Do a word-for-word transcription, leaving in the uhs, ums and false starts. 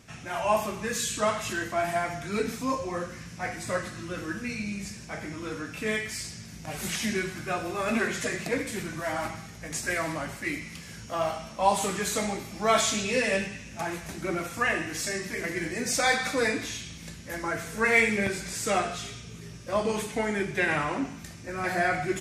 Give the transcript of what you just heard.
Now off of this structure, if I have good footwork, I can start to deliver knees, I can deliver kicks, I can shoot into the double unders, take him to the ground, and stay on my feet. Uh, also, just someone rushing in, I'm going to frame the same thing. I get an inside clinch, and my frame is such, elbows pointed down, and I have good